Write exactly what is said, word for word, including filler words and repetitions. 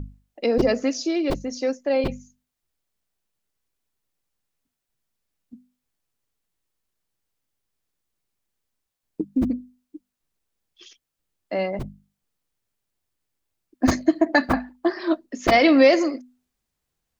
Eu já assisti, já assisti os três. É. Sério mesmo?